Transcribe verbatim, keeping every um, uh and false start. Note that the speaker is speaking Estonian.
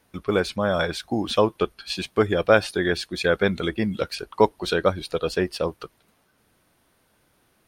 põles maja ees kuus autot, siis Põhja päästekeskus jääb endale kindlaks, et kokku sai kahjustada seitse autot.